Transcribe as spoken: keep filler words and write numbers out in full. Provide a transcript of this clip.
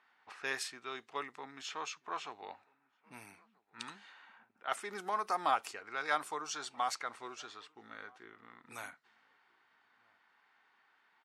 θέσει το υπόλοιπο μισό σου πρόσωπο. Mm. Mm? Αφήνεις μόνο τα μάτια. Δηλαδή αν φορούσες μάσκα, αν φορούσες ας πούμε την... Ναι.